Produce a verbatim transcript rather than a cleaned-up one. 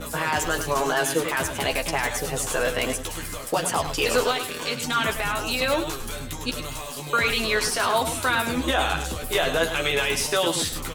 who has mental illness, who has panic attacks, who has these other things. What's helped you? Is it like it's not about you? Separating yourself from... Yeah, yeah, that, I mean, I still